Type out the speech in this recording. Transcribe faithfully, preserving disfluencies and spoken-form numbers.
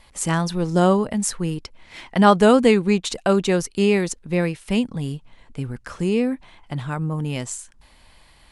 The sounds were low and sweet, and although they reached Ojo's ears very faintly, they were clear and harmonious.